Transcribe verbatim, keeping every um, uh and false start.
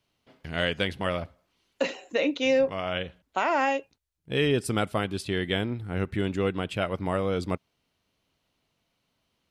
All right. Thanks, Marla. Thank you. Bye. Bye. Hey, it's the Matt Feindist here again. I hope you enjoyed my chat with Marla as much